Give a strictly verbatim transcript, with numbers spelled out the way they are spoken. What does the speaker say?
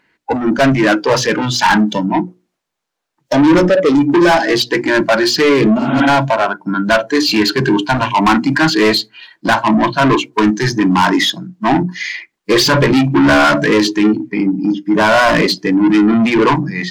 como un candidato a ser un santo, ¿no? También otra película este, que me parece muy buena para recomendarte, si es que te gustan las románticas, es la famosa Los Puentes de Madison, ¿no? Esa película este, inspirada este, en un libro, este,